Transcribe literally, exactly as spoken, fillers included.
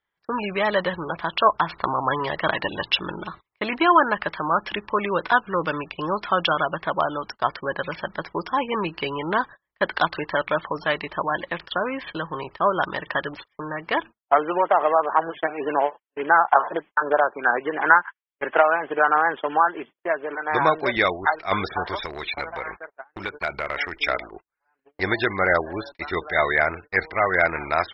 ሊቢያ ለደህንነታቸው አስተማማኝ ሀገር አይደለችምና ከሊቢያ ዋና ከተማ ትሪፖሊ ወጣ ብሎ በሚገኘው ታውጃራ በተባለው ጥቃቱ በደረሰበት ቦታ የሚገኝና ከጥቃቱ የተረፈው ዛይድ የተባለ ኤርትራዊ ስለ ሁኔታው ለአሜሪካ ድምጽ ሲናገር ኣብዚ ቦታ ከባቢ ሓሙሽተ ነው እና አፍሪካ አንገራቲና እጅንና ኤርትራውያን ሱዳናውያን ሶማል ኢትዮጵያ ዘለና በማቆያው ውስጥ አምስት መቶ ሰዎች ነበሩ። ሁለት አዳራሾች አሉ። የመጀመሪያው ውስጥ ኢትዮጵያውያን ኤርትራውያንና